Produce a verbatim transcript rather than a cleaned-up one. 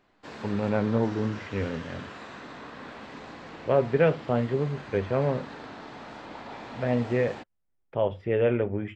Bunun önemli olduğunu düşünüyorum yani. Valla biraz sancılı bir süreç ama bence tavsiyelerle bu iş